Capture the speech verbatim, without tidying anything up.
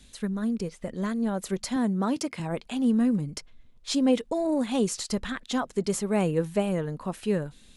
Reminded that Lanyard's return might occur at any moment, she made all haste to patch up the disarray of veil and coiffure.